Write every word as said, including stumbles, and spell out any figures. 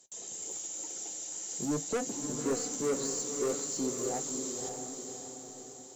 ютуб бесперспективняк.